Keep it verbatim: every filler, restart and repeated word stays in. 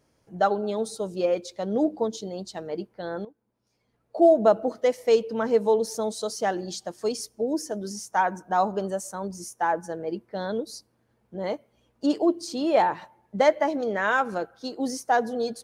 da União Soviética no continente americano. Cuba, por ter feito uma revolução socialista, foi expulsa dos estados, da Organização dos Estados Americanos, né? E o T I A R determinava que os Estados Unidos